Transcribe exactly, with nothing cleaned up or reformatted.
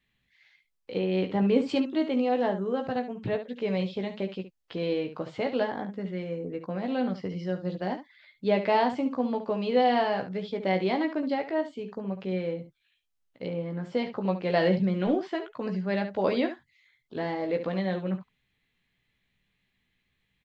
Eh, también siempre he tenido la duda para comprar porque me dijeron que hay que, que cocerla antes de, de comerla, no sé si eso es verdad. Y acá hacen como comida vegetariana con yaca, así como que, eh, no sé, es como que la desmenuzan como si fuera pollo, la, le ponen algunos...